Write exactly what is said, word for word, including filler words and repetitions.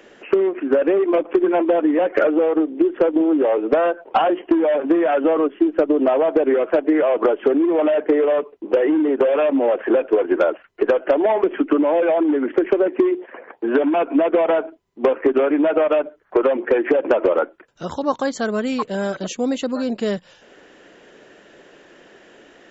صوف ذره مکتوب نمبر یک هزار و دویست و یازده هشت یازده هزار و سیصد و نود ریاست آبرسانی ولایت هرات به این اداره مواصلت ورزیده است که در تمام ستونهای آن نوشته شده که ضمانت ندارد، بارکداری ندارد، کدام کیفیت ندارد. خب آقای سروری، شما میشه بگین که